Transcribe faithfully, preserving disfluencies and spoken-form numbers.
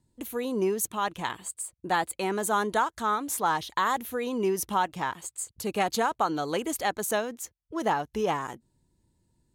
Ad-free news podcasts. That's amazon.com slash ad-free news podcasts to catch up on the latest episodes without the ad.